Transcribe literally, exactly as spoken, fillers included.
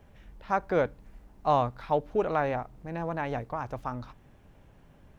ถ้าเกิดเออเขาพูดอะไรอ่ะไม่แน่ว่านายใหญ่ก็อาจจะฟัง